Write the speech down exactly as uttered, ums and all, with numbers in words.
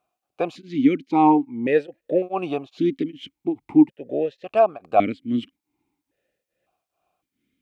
تٔمۍ سٕنٛزِ یٔڈ ژاو میٚژ کوٗن ییٚمہِ سۭتۍ تٔمِس پھُٹ تہٕ گوٚو سٮ۪ٹھاہ مٮ۪قدارس منٛز